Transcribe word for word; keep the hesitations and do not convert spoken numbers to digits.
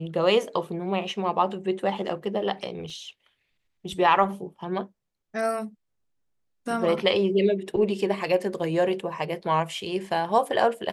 الجواز او في ان هم يعيشوا مع بعض في بيت واحد او كده، لا مش مش بيعرفوا، فاهمه؟ اه، فاهمة قصدك. بتلاقي زي ما بتقولي كده حاجات اتغيرت وحاجات معرفش ايه، فهو في الاول في